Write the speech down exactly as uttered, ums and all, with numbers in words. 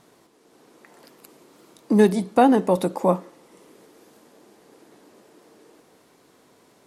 Ne dites pas n'importe quoi.